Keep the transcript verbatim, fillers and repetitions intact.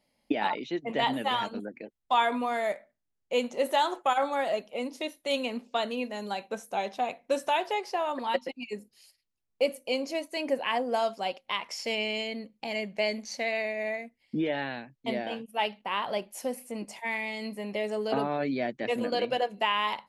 Yeah, you should and definitely have a look at. Far more. It, it sounds far more like interesting and funny than like the Star Trek. The Star Trek show I'm watching is it's interesting because I love like action and adventure. Yeah, and yeah. things like that, like twists and turns, and there's a little. Oh yeah, definitely. There's a little bit of that,